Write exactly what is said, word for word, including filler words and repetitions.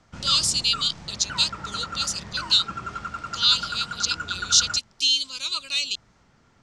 तो सिनेमा अजिबात पळोवपा सारको ना. काल हांवें म्हज्या आयुश्याची तीन वरां वगडायलीं.